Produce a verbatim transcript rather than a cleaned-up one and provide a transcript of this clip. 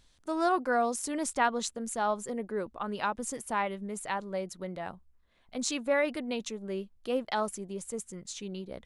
The little girls soon established themselves in a group on the opposite side of Miss Adelaide's window, and she very good-naturedly gave Elsie the assistance she needed.